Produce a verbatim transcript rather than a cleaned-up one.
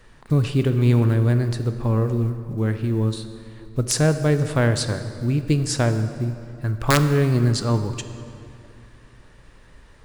No heed of me when I went into the parlour where he was, but sat by the fireside, weeping silently and pondering in his elbow chair.